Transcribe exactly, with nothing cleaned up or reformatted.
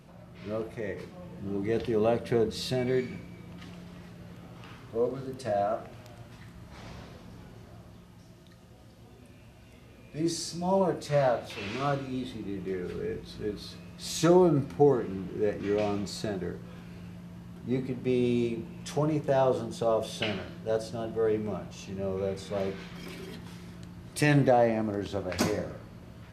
Okay, we'll get the electrode centered over the tap. These smaller taps are not easy to do. It's, it's so important that you're on center. You could be twenty thousandths off center. That's not very much. You know, that's like ten diameters of a hair.